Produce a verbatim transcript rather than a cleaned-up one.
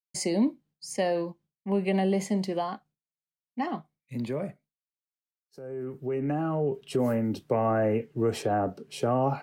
assume. So we're going to listen to that now. Enjoy. So we're now joined by Rushab Shah,